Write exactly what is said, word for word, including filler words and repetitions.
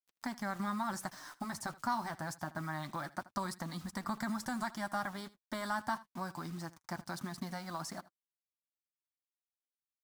kaikki on varmaan mahdollista. Mun mielestä se on kauheata, jos tämä tämmöinen, että toisten ihmisten kokemusten takia tarvii pelätä. Voi kun ihmiset kertois myös niitä iloisia